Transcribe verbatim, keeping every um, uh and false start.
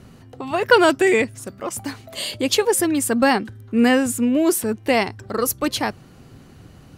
Виконати! Все просто. Якщо ви самі себе не змусите розпочати